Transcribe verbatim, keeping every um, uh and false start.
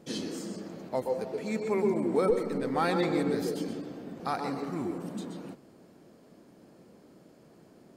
of the people who work in the mining industry are improved.